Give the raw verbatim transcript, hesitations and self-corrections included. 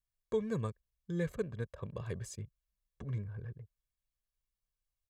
ꯄꯨꯝꯅꯃꯛ ꯂꯦꯞꯍꯟꯗꯨꯅ ꯊꯝꯕ ꯍꯥꯏꯕꯁꯤ ꯄꯨꯛꯅꯤꯡ ꯍꯟꯍꯜꯂꯤ꯫